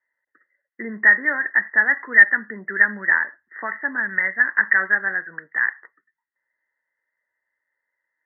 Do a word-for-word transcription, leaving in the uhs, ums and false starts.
L'interior està decorat amb pintura mural, força malmesa a causa de les humitats.